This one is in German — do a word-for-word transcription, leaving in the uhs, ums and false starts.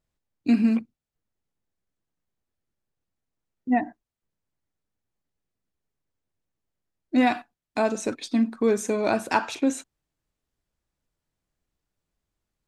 Mhm. Ja, ja. Ah, das wird bestimmt cool. So als Abschluss.